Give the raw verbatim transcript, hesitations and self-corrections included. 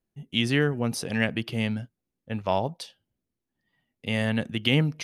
easier once the internet became involved. And the game